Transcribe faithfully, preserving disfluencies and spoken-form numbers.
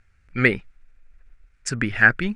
Me. To be happy?